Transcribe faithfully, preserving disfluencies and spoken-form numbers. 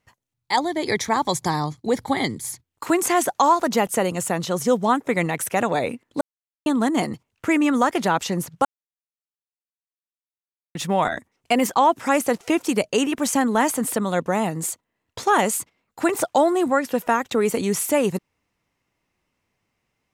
Elevate your travel style with Quince. Quince has all the jet-setting essentials you'll want for your next getaway. Like and linen, premium luggage options, but much more. And is all priced at fifty to eighty percent less than similar brands. Plus, Quince only works with factories that use safe